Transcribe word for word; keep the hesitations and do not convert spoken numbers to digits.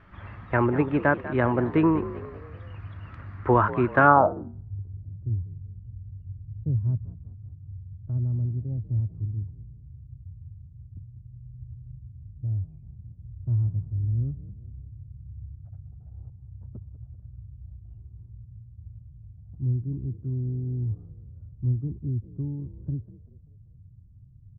Yang penting kita, yang penting buah kita sehat, tanaman kita yang sehat dulu. Nah, sahabat channel, mungkin itu mungkin itu trik